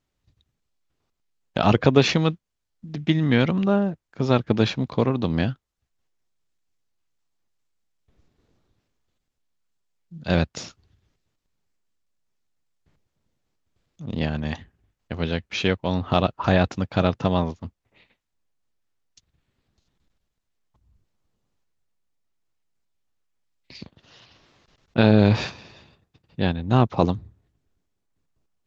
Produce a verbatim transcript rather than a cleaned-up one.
Ya arkadaşımı bilmiyorum da kız arkadaşımı korurdum ya. Evet. Yani yapacak bir şey yok. Onun hara- hayatını karartamazdım. Ee, Yani ne yapalım?